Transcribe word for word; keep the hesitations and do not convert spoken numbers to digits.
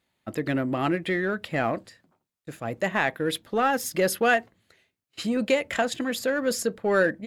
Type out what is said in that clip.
They're going to monitor your account to fight the hackers. Plus, guess what? You get customer service support.